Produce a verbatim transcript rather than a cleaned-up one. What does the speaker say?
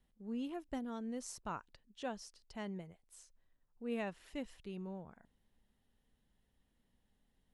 We have been on this spot just ten minutes. We have fifty more.